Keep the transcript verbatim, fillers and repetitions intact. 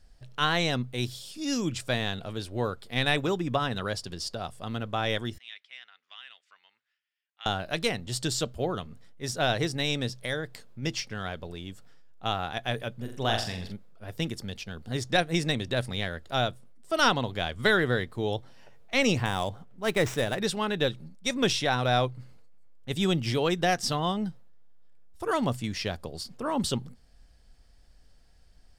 I am a huge fan of his work, and I will be buying the rest of his stuff. I'm going to buy everything I can on vinyl from him. Uh, again, just to support him. His uh, his name is Eric Michener, I believe. Uh, I, I, last name is, I think it's Michener. His, def- his name is definitely Eric. Uh, phenomenal guy. Very, very cool. Anyhow, like I said, I just wanted to give him a shout out. If you enjoyed that song, throw him a few shekels. Throw him some...